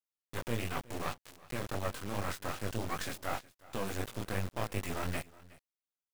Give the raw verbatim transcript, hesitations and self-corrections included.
ja pelinappulla kertovat Noorasta ja Tuumaksesta, toiset kuten pattitilanne.